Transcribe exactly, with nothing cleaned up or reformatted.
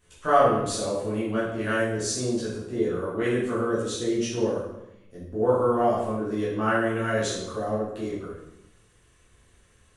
proud of himself when he went behind the scenes at the theater, or waited for her at the stage door, and bore her off under the admiring eyes of a crowd of gapers.